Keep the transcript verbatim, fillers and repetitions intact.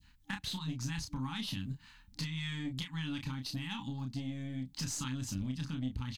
absolute exasperation, do you get rid of the coach now, or do you just say, listen, we just got to be patient